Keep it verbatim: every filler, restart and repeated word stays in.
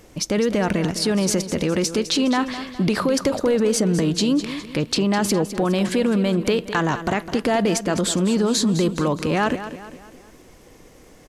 El Ministerio de Relaciones Exteriores de China dijo este jueves en Beijing que China se opone firmemente a la práctica de Estados Unidos de bloquear